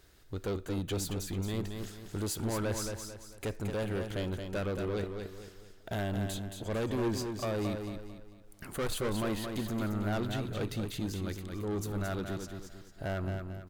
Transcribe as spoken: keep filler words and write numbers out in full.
without the adjustments being made. We'll just more or less get them better at playing it that other way. And what I do is I first of all might give them an analogy. I teach using like loads of analogies. Um,